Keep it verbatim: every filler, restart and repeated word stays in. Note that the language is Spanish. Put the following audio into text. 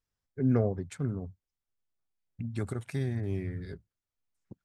No, de hecho no. Yo creo que